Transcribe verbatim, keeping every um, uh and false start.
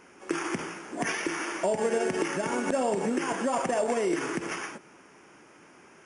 Over to John Joe. Do not drop that wave.